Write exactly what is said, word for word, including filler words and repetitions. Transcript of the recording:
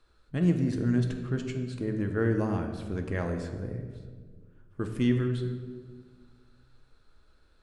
Many of these earnest Christians gave their very lives for the galley slaves, for fevers,